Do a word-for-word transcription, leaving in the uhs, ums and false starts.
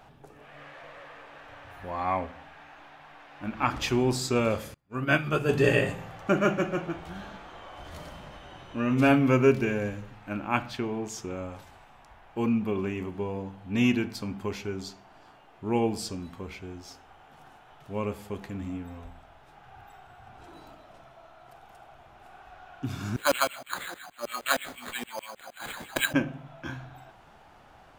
Wow. An actual surf. Remember the day. Remember the day. An actual surf. Unbelievable. Needed some pushes. Rolled some pushes. What a fucking hero.